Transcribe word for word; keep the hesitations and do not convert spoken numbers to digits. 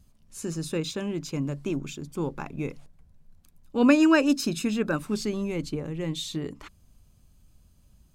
四十岁生日前的第五十座百岳。我们因为一起去日本富士音乐节而认识。